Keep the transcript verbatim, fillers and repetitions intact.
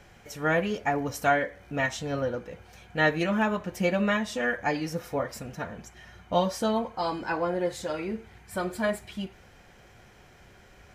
it's ready, I will start mashing a little bit. Now, if you don't have a potato masher, I use a fork sometimes. Also, um, I wanted to show you, sometimes people